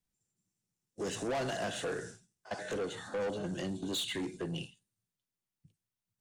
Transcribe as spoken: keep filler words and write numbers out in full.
With one effort, I could have hurled him into the street beneath.